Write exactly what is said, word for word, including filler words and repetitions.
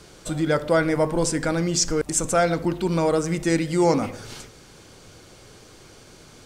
Обсудили актуальные вопросы экономического и социально-культурного развития региона.